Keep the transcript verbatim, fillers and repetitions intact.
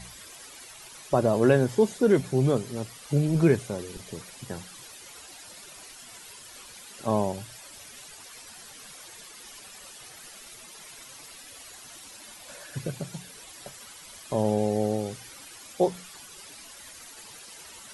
맞아. 원래는 소스를 부으면 그냥 동그랬어야 돼. 이렇게 그냥. 어. 어. 어.